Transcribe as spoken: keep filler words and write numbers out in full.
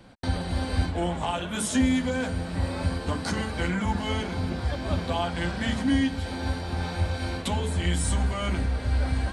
Um halbe sieben, da kommt der Luber, da nimm mich mit, das ist super.